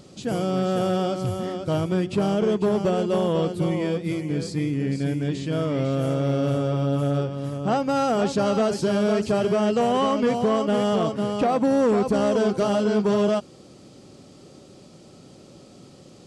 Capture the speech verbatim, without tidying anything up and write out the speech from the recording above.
غم کرب و بلا توی این سینه نشست، همش هوس کربلا میکنم کبوتر قلب و